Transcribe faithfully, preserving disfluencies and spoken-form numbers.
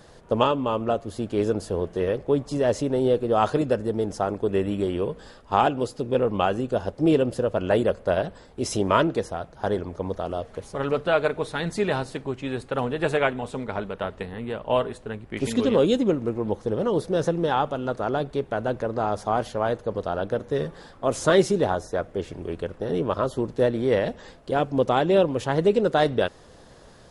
तमाम मामलात उसी के इज़्न से होते हैं। कोई चीज़ ऐसी नहीं है कि जो आखिरी दर्जे में इंसान को दे दी गई हो। हाल, मुस्तकबिल और माजी का हतमी इल्म सिर्फ अल्लाह ही रखता है। इस ईमान के साथ हर इल्म का मुताला आप कर सकते हैं। और अलबत्ता अगर कोई साइंसी लिहाज से कोई चीज़ इस तरह हो जाए, जैसे आज मौसम का हाल बताते हैं या और इस तरह की पेश, उसकी तो नौइयत ही बिल्कुल मुख्तलिफ है ना। उसमें असल में आप अल्लाह ताला के पैदा करदा आसार शवाहिद का मुताला करते हैं और साइंसी लिहाज से आप पेशिन गोई करते हैं। वहाँ सूरत हाल ये है कि आप मुताले और मुशाहिदे के नताइज बयान